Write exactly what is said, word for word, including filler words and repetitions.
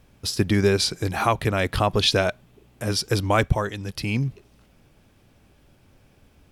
to do this, and how can I accomplish that as as my part in the team?